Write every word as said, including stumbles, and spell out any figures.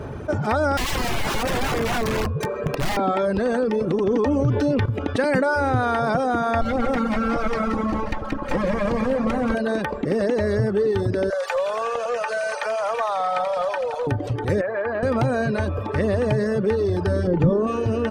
ज्ञान विभूत चढ़ा मन हे विद जोग कमाओ हे मन हे विद जोग